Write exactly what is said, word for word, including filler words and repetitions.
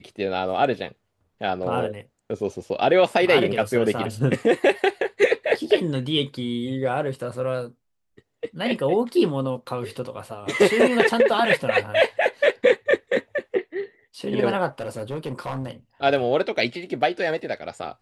きっていうのは、あの、あるじゃん。あの、あるね。そうそうそう。あれを最大限あるけど、それさ、活用できる。期限の利益がある人は、それは何か大きいものを買う人とかさ、収入がちゃんとある人なの話。収入がなでも、かったらさ、条件変わんない。あ、でも俺とか一時期バイト辞めてたからさ、